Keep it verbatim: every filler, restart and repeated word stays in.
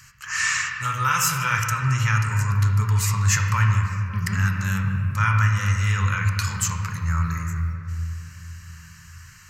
Nou, de laatste vraag dan, die gaat over de bubbels van de champagne. Mm-hmm. En uh, waar ben jij heel erg trots op in jouw leven?